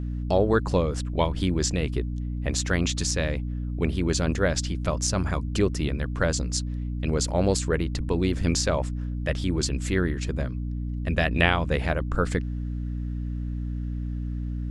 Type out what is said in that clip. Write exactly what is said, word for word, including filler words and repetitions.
All were clothed while he was naked, and strange to say, when he was undressed he felt somehow guilty in their presence, and was almost ready to believe himself that he was inferior to them, and that now they had a perfect